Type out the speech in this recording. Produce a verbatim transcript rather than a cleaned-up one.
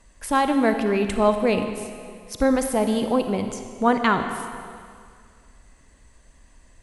Xytomercury twelve grains. Spermaceti ointment one ounce.